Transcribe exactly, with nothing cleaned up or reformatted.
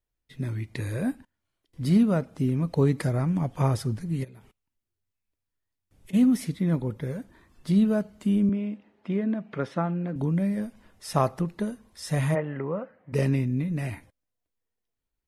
සිටින විට ජීවත් වීම කොයිතරම් අපහසුද කියලා. එහෙම සිටිනකොට ජීවත් වීමේ තියෙන ප්‍රසන්න ගුණය, සතුට, සැහැල්ලුව දැනෙන්නේ නැහැ.